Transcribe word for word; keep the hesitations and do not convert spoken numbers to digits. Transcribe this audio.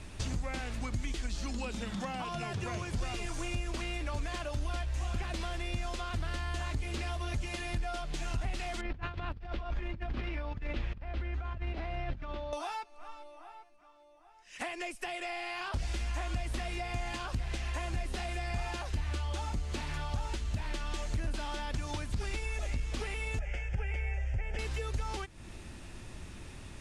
You ride with me cause you wasn't riding. All I do right. is win, win, win, no matter what. Got money on my mind, I can never get it up. And every time I step up in the building, everybody hands go up. And they stay there, and they say yeah, and they stay there. Up, down, down, cause all I do is win, win, win. And if you go